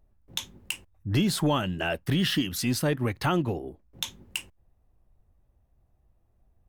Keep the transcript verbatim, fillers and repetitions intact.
This one na three shapes inside rectangle.